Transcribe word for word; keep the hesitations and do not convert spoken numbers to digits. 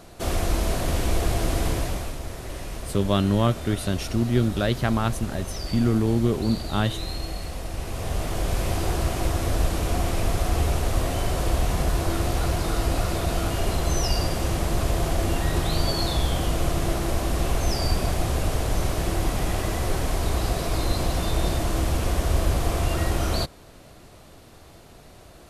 So war Noack durch sein Studium gleichermaßen als Philologe und Archäologe